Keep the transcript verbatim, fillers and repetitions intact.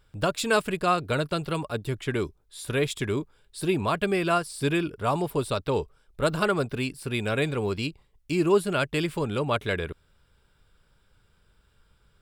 దక్షిణాఫ్రికా గణతంత్రం అధ్యక్షుడు శ్రేష్ఠుడు శ్రీ మాటెమేలా సిరిల్ రామఫోసాతో ప్రధానమంత్రి శ్రీ నరేంద్ర మోదీ ఈ రోజున టెలిఫోన్లో మాట్లాడారు.